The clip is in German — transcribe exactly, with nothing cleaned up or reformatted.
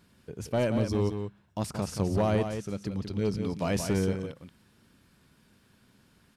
es war ja immer so Oscars so white, so nach dem Motto, ne, sind nur Weiße und